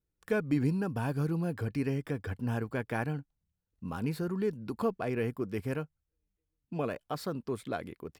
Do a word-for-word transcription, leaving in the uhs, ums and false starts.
भारतका विभिन्न भागहरूमा घटिरहेका घटनाहरूका कारण मानिसहरूले दुःख पाइरहेको देखेर मलाई असन्तोष लागेको थियो।